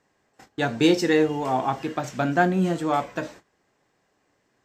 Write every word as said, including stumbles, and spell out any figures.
या बेच रहे हो, आपके पास बंदा नहीं है जो आप तक